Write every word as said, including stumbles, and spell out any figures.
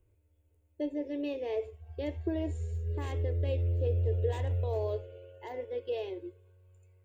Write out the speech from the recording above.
Within a minute, the police had deflated the bladder ball out of the game.